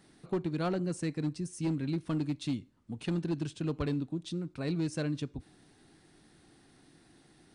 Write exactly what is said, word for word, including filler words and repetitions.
కోటి విరాళంగా సేకరించి సీఎం రిలీఫ్ ఫండ్కి ఇచ్చి ముఖ్యమంత్రి దృష్టిలో పడేందుకు చిన్న ట్రయల్ వేశారని చెప్పు